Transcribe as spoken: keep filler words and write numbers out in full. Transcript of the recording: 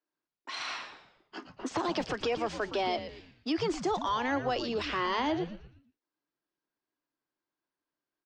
It's not like a forgive or forget. You can still honor what you had,